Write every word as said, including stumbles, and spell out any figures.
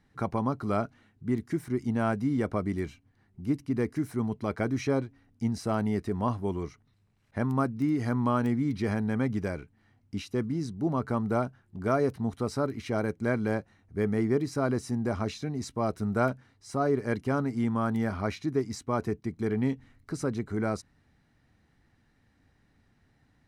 kapamakla bir küfrü inadi yapabilir. Gitgide küfrü mutlaka düşer, insaniyeti mahvolur. Hem maddi hem manevi cehenneme gider. İşte biz bu makamda gayet muhtasar işaretlerle ve Meyve Risalesinde haşrın ispatında sair erkan-ı imaniye haşri de ispat ettiklerini kısacık hülas